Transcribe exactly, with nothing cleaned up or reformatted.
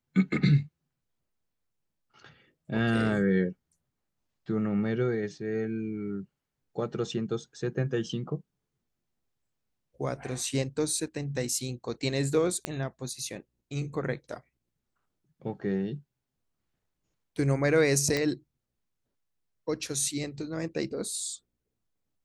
A Ok. ver, tu número es el cuatrocientos setenta y cinco. Cuatrocientos setenta y cinco. Tienes dos en la posición incorrecta. Ok. Tu número es el ochocientos noventa y dos.